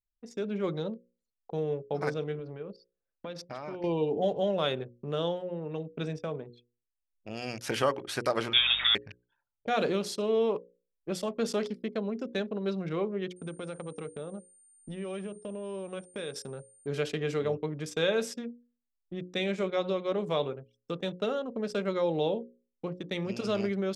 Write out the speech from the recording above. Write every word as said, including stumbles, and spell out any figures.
cedo jogando com, com Ah, alguns amigos meus, mas tipo ah, on- online, não não presencialmente. hum, você joga, você tava jogando. Cara, eu sou eu sou uma pessoa que fica muito tempo no mesmo jogo e tipo depois acaba trocando. E hoje eu tô no, no F P S, né? Eu já cheguei a jogar um pouco de C S e tenho jogado agora o Valorant. Tô tentando começar a jogar o LoL porque tem muitos Uhum. amigos meus